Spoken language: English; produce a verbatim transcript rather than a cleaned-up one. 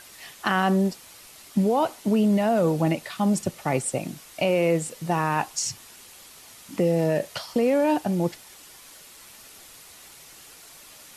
And what we know when it comes to pricing is that the clearer and more